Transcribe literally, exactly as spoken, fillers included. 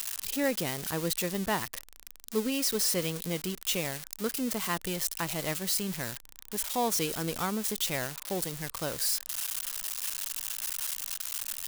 Here again I was driven back. Louise was sitting in a deep chair, looking the happiest I had ever seen her, with Halsey on the arm of the chair, holding her close.